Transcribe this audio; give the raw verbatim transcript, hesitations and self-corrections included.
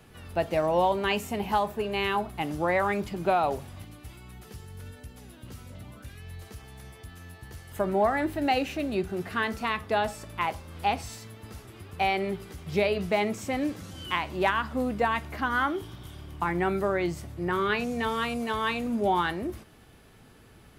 but they're all nice and healthy now and raring to go. For more information, you can contact us at s n j benson at yahoo dot com. Our number is nine nine nine one,